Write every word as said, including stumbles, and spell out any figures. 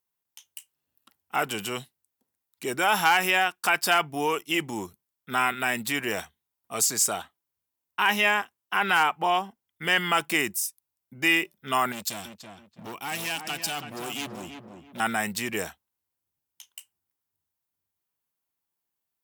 Ajụjụ: kedu aha ahịa kacha buo ibu na Naịjirịa? Ọsịsa: ahịa a na-akpọ Main Market dị n'Ọnịcha bụ ahịa kacha buo ibu na Naịjirịa.